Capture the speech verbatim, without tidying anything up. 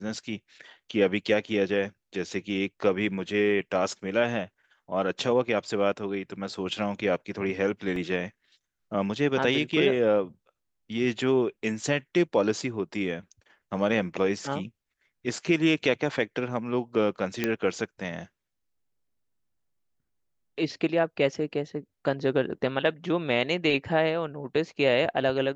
Business की कि अभी क्या किया जाए। जैसे कि एक कभी मुझे टास्क मिला है, और अच्छा हुआ कि आपसे बात हो गई, तो मैं सोच रहा हूँ कि आपकी थोड़ी हेल्प ले ली जाए। अ, मुझे हाँ बताइए कि बिल्कुल। अ, ये जो इंसेंटिव पॉलिसी होती है हमारे एम्प्लॉयज हाँ की, इसके लिए क्या क्या फैक्टर हम लोग कंसीडर कर सकते हैं? इसके लिए आप कैसे कैसे कंसिडर कर सकते हैं, मतलब जो मैंने देखा है और नोटिस किया है अलग अलग